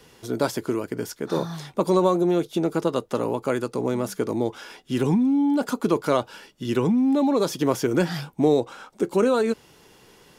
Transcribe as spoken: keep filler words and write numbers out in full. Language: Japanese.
出してくるわけですけど、はい、まあ、この番組を聞きの方だったらお分かりだと思いますけども、いろんな角度からいろんなものを出してきますよね、はい、もうでこれは